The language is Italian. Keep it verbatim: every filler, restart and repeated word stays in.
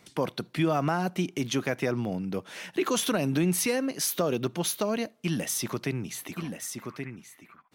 sport più amati e giocati al mondo, ricostruendo insieme, storia dopo storia, il lessico tennistico. Il lessico tennistico.